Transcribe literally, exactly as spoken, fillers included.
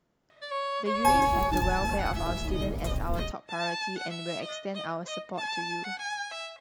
The union has the welfare of our students as our top priority and will extend our support to you.